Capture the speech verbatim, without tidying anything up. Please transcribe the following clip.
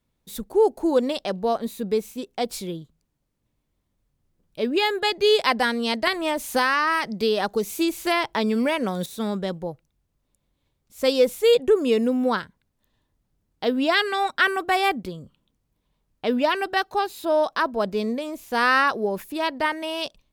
Sukuukuu ne ɛbɔ nso bɛsi akyire yi. Ewiem bɛdi adanneadanneɛ saa de akɔsi sɛ anwummerɛ nnɔnson bɛbɔ. Sɛ yɛsi dumienu mu a, awia no ano bɛyɛ den. Awia no bɛkɔ so abɔ denden saa wɔ fiada ne